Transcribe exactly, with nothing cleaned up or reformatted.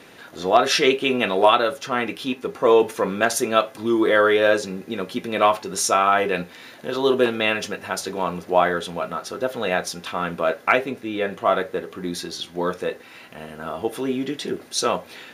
There's a lot of shaking and a lot of trying to keep the probe from messing up glue areas and, you know, keeping it off to the side, and there's a little bit of management that has to go on with wires and whatnot, so it definitely adds some time, but I think the end product that it produces is worth it, and uh, hopefully you do too. So